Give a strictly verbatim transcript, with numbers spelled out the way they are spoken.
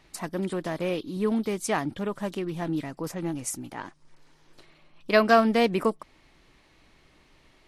자금 조달에 이용되지 않도록 하기 위함이라고 설명했습니다. 이런 가운데 미국